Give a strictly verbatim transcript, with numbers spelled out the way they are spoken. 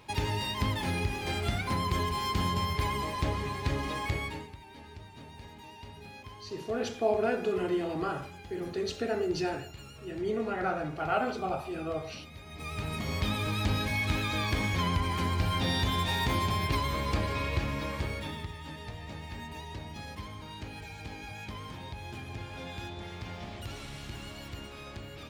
Si fores pobre et donaria la mà, però tens per a menjar, i a mi no m'agrada emparar els balafiadors.